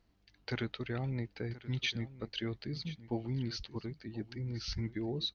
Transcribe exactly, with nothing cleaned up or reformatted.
Територіальний та етнічний патріотизм повинні створити єдиний симбіоз